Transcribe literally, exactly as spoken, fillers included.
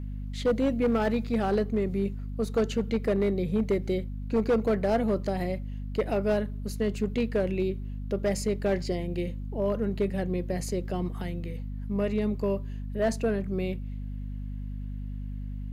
शदीद बीमारी की हालत में भी उसको छुट्टी करने नहीं देते, क्योंकि उनको डर होता है कि अगर उसने छुट्टी कर ली तो पैसे कट जाएंगे और उनके घर में पैसे कम आएंगे। मरियम को रेस्टोरेंट में